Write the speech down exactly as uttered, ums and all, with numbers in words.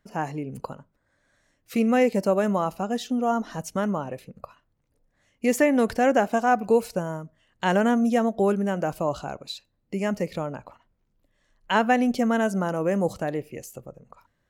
تحلیل میکنم. فیلم‌های کتابای موفقشون رو هم حتما معرفی میکنم. یه سری نکته رو دفعه قبل گفتم، الانم میگم و قول میدم دفعه آخر باشه. دیگه هم تکرار نکنم. اول این که من از منابع مختلفی استفاده میکنم.